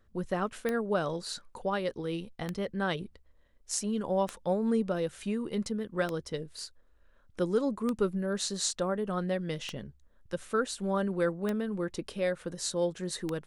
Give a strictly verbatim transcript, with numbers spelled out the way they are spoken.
without farewells, quietly and at night, seen off only by a few intimate relatives. The little group of nurses started on their mission, the first one where women were to care for the soldiers who had